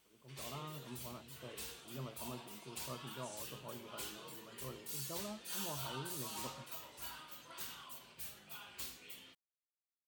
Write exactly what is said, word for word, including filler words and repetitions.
工作啦，咁可能即係因為咁嘅緣故，所以變咗我都可以去移民到嚟澳洲啦。咁我喺零六